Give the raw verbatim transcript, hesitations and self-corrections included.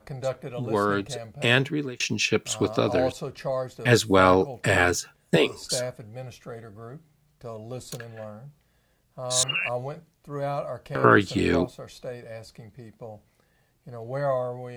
conducted a words campaign, and relationships with uh, others, as well as things. Staff administrator group to listen and learn. Um, I went throughout our campus and across our state asking people, you know, where are we